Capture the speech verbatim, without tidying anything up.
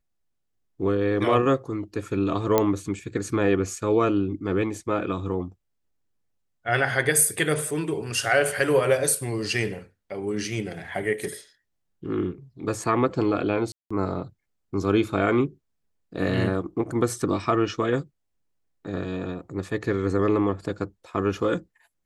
اه. ومرة كنت في الأهرام بس مش فاكر اسمها ايه، بس هو المباني اسمها الأهرام. انا حجزت كده في فندق مش عارف حلو ولا لأ، اسمه جينا او جينا حاجه كده. مم. بس عامة لا، العين السخنة ظريفة يعني. امم. آه ممكن بس تبقى حر شوية. آه أنا فاكر زمان لما رحتها كانت حر شوية.